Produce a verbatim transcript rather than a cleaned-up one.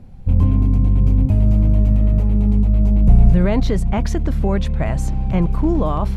The wrenches exit the forge press and cool off